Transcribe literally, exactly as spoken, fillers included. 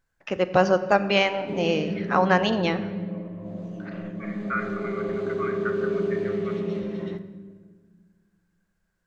que le pasó también eh, a una niña. Exacto, me imagino que con esta muchísimo.